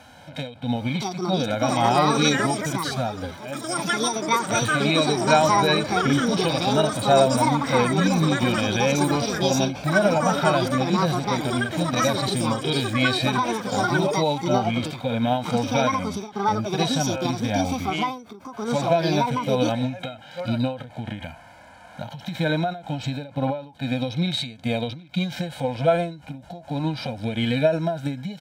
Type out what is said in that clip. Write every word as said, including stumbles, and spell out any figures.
automobilistico de la gama Audi Rockenfeller. La salida de Brownway impuso la semana pasada una multa de mil millones de euros por manipular a la baja las medidas de contaminación de gases en motores diésel al grupo automovilístico alemán Volkswagen, empresa matriz de Audi. Volkswagen ha aceptado la multa y no recurrirá. La justicia alemana considera probado que de dos mil siete a dos mil quince Volkswagen trucó con un software ilegal más de diez